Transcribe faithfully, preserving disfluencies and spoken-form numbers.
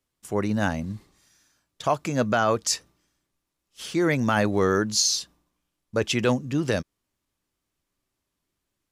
forty-nine, talking about hearing my words, but you don't do them.